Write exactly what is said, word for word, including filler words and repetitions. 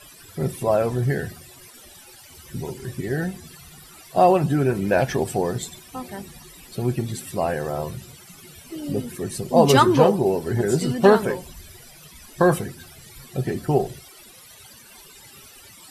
I'm going to fly over here. Come over here. Oh, I want to do it in a natural forest. Okay. So we can just fly around. Mm. Look for some... Oh, jungle. There's a jungle over here. Let's this is perfect. Jungle. Perfect. Okay, cool.